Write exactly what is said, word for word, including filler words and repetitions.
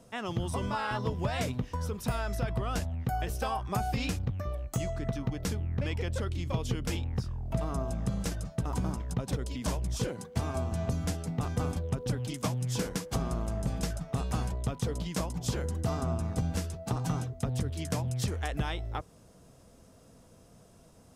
animals a mile away. Sometimes I grunt and stomp my feet. You could do it too, make a turkey vulture beat. Uh, uh-uh, a turkey vulture. Uh, uh-uh, a turkey vulture. Uh, uh-uh, a turkey vulture. Uh, uh-uh, a turkey vulture. At night, I